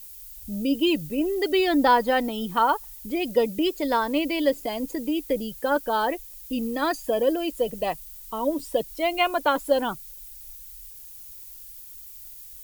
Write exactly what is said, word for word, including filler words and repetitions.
मिगी बिंद बी अंदाजा नेईं हा जे गड्डी चलाने दे लसैंस दी तरीकाकार इन्ना सरल होई सकदा ऐ। अऊं सच्चैं गै मतासर आं!